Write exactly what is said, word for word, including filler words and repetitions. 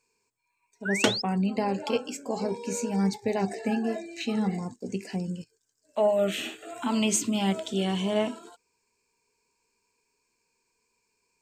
थोड़ा सा पानी डाल के इसको हल्की सी आंच पे रख देंगे, फिर हम आपको दिखाएंगे। और हमने इसमें ऐड किया है